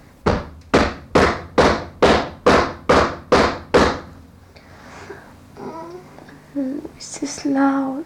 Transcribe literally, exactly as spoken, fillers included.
This is loud.